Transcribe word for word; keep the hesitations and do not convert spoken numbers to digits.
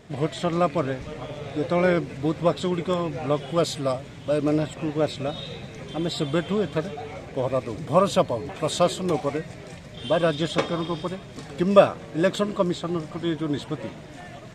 vote सरला जो booth बक्स गुड़िक block को आसला मैंने स्कूल को आसला आम से पहरा दो भरोसा पाऊ प्रशासन उपर राज्य सरकार कि इलेक्शन कमिशनर जो निष्पत्ति